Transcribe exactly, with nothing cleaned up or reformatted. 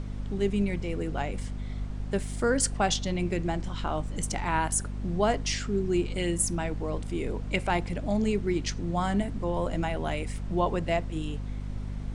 living your daily life, the first question in good mental health is to ask, what truly is my worldview? If I could only reach one goal in my life, what would that be?